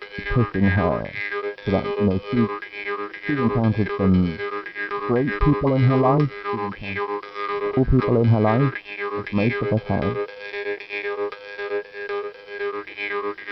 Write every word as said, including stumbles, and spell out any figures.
pushing her so that, you know, she's, she's encountered some great people in her life, she's encountered cool people in her life, as most of us have.